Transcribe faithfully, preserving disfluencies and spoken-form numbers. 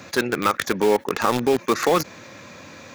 Magdeburg und Hamburg, bevor